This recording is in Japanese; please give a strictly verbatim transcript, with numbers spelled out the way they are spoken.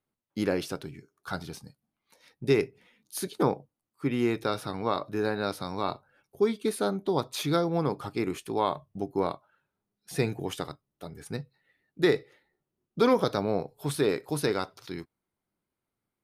依頼したという感じですね。で、次のクリエイターさんは、デザイナーさんは、小池さんとは違うものを描ける人は、僕は選考したかったんですね。で、どの方も個性、個性があったという